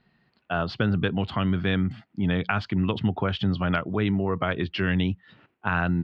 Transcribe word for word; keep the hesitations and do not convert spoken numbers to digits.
uh, spend a bit more time with him, you know, ask him lots more questions, find out way more about his journey. And